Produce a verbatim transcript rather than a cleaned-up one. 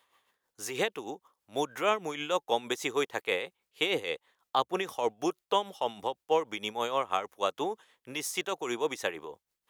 যিহেতু মুদ্ৰাৰ মূল্য কম-বেছি হৈ থাকে, সেয়েহে আপুনি সৰ্বোত্তম সম্ভৱপৰ বিনিময়ৰ হাৰ পোৱাটো নিশ্চিত কৰিব বিচাৰিব।